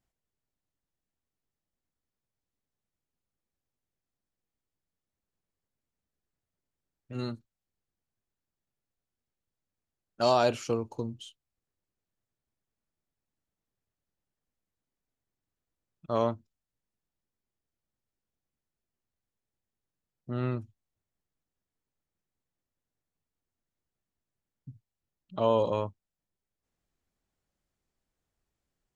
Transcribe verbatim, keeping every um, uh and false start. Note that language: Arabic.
امم. اه، عارف شارلوك هولمز. اه. امم. اه. اه.